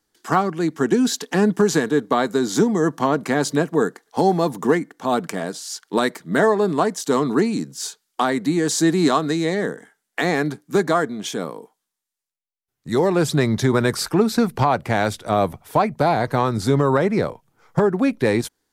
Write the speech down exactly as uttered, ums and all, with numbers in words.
Proudly produced and presented by the Zoomer Podcast Network, home of great podcasts like Marilyn Lightstone Reads, Idea City on the Air, and The Garden Show. You're listening to an exclusive podcast of Fight Back on Zoomer Radio, heard weekdays